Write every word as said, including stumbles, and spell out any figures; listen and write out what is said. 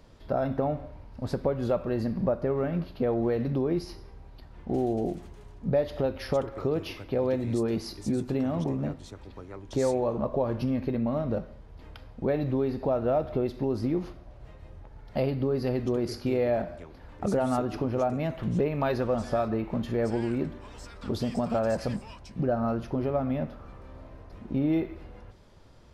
tá? Então você pode usar, por exemplo, o Batarang, que é o L dois, o Bad Cluck Shortcut, que é o L dois, e o triângulo, né, que é a cordinha que ele manda, o L dois e quadrado, que é o explosivo, R dois R dois, que é a granada de congelamento, bem mais avançada aí quando tiver evoluído, você encontrará essa granada de congelamento, e